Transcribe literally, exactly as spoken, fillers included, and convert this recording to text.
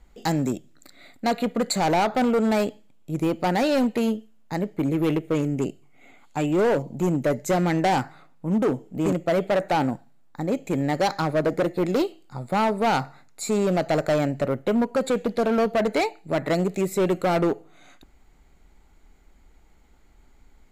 అంది. నాకిప్పుడు చాలా పనులున్నాయి, ఇదే పనా ఏమిటి అని పిల్లి వెళ్ళిపోయింది. అయ్యో దీని దజ్జామండా, ఉండు దీని పని పడతాను అని తిన్నగా అవ్వ దగ్గరికెళ్ళి, అవ్వా అవ్వా చీమ తలకాయంత రొట్టె ముక్క చెట్టు త్వరలో పడితే వడ్రంగి తీసేడు కాడు,